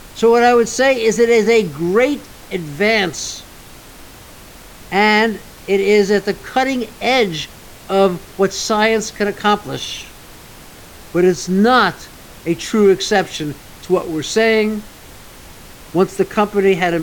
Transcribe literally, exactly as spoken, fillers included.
So what I would say is it is a great advance, and it is at the cutting edge of what science can accomplish. But it's not a true exception to what we're saying. Once the company had